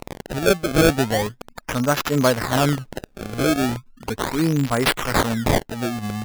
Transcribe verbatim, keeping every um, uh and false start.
Transacting by the hand, the Queen Vice President of the evening.